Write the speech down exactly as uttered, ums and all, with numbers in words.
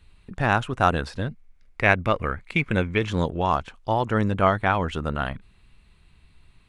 It passed without incident, Dad Butler keeping a vigilant watch all during the dark hours of the night.